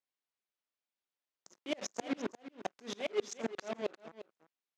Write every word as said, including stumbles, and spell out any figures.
сбер салют а ты женишься на кого то